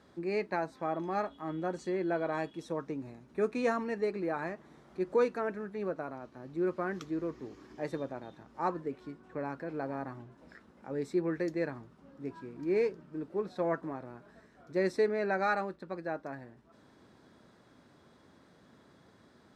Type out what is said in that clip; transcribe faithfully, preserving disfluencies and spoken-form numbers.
ये ट्रांसफार्मर अंदर से लग रहा है कि शॉर्टिंग है, क्योंकि ये हमने देख लिया है कि कोई कंटिन्यूटी नहीं बता रहा था, जीरो पॉइंट जीरो टू ऐसे बता रहा था। अब देखिए छोड़ा कर लगा रहा हूँ, अब ऐसी वोल्टेज दे रहा हूँ, देखिए ये बिल्कुल शॉर्ट मार रहा है। जैसे मैं लगा रहा हूँ चपक जाता है।